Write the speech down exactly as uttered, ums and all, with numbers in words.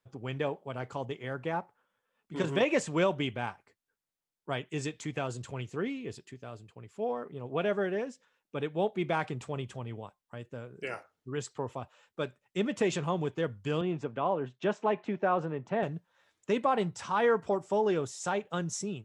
the window, what I call the air gap, because mm-hmm. Vegas will be back, right? Is it two thousand twenty-three? Is it two thousand twenty-four? You know, whatever it is, but it won't be back in twenty twenty-one, right? The, yeah. the risk profile. But Invitation Home, with their billions of dollars, just like two thousand ten, they bought entire portfolios sight unseen.